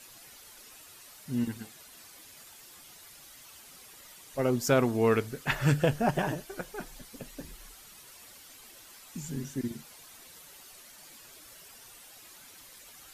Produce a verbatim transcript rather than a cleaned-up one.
Ujú. Para usar Word. Sí, sí.